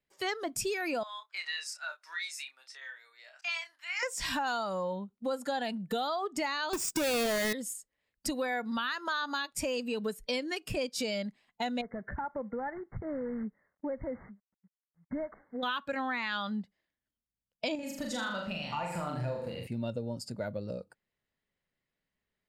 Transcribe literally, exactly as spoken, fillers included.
femme material. It is a breezy material, yes. And this hoe was gonna go downstairs to where my mom Octavia was in the kitchen and make a cup of bloody tea with his dick flopping around in his pajama pants. I can't help it if your mother wants to grab a look.